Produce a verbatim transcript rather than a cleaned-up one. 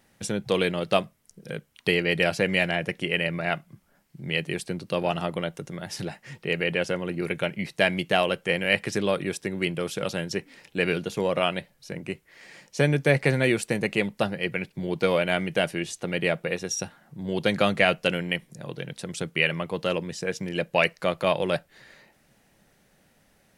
Se nyt oli noita D V D-asemia näitäkin enemmän, ja mietin just tuota vanhaa konetta, että mä sillä D V D-asemalla juurikaan yhtään mitään ole tehnyt. Ehkä silloin just niin kuin Windows asensi levyltä suoraan, niin senkin. Sen nyt ehkä siinä justiin teki, mutta eipä nyt muuten ole enää mitään fyysistä mediaa P C:ssä muutenkaan käyttänyt, niin otin nyt semmoisen pienemmän kotelon, missä ei niille paikkaakaan ole.